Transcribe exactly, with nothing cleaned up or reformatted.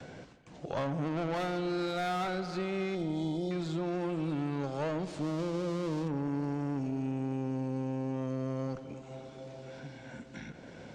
وهو العزيز الغفور.